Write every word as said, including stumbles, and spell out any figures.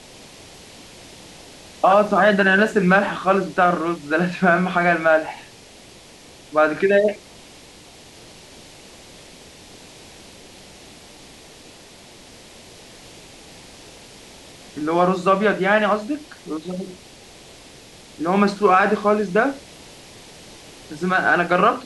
اه صحيح، ده انا ناسي الملح خالص بتاع الرز ده، لازم اهم حاجه الملح. وبعد كده ايه؟ اللي هو رز ابيض يعني قصدك؟ رز أبيض اللي هو مسلوق عادي خالص ده؟ بس ما انا جربت